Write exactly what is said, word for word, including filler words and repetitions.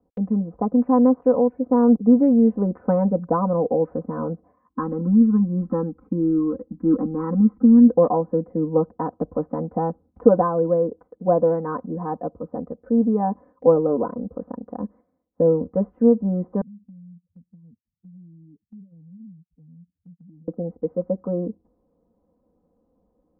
In terms of second trimester ultrasounds, these are usually transabdominal ultrasounds, um, and we usually use them to do anatomy scans or also to look at the placenta to evaluate whether or not you have a placenta previa or a low-lying placenta. So just to review, looking specifically